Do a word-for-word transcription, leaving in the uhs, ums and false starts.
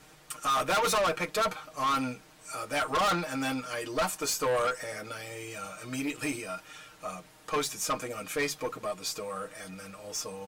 uh, that was all I picked up on uh, that run, and then I left the store, and I uh, immediately uh, uh, posted something on Facebook about the store, and then also